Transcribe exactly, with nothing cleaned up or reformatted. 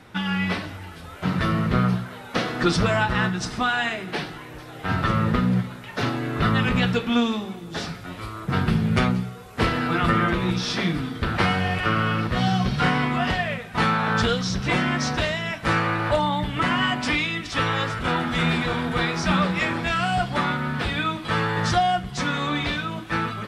Cause where I am is fine. I never get the blues when I'm wearing these shoes. Oh, way. I just can't stay. All my dreams just blow me away. So if no one knew, it's up to you.